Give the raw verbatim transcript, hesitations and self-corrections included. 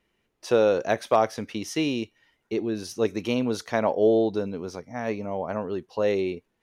to Xbox and P C, it was like the game was kind of old, and it was like, ah, you know, I don't really play